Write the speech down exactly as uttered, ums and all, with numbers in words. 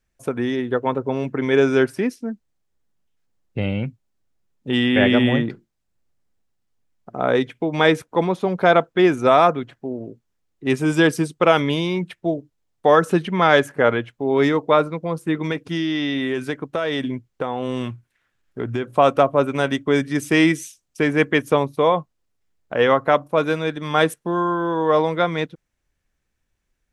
ali já conta como um primeiro exercício, né? Sim, pega E muito. aí, tipo, mas como eu sou um cara pesado, tipo, esse exercício pra mim, tipo, força demais, cara. Tipo, eu quase não consigo meio que executar ele. Então, eu devo estar fazendo ali coisa de seis, seis repetições só. Aí eu acabo fazendo ele mais por alongamento.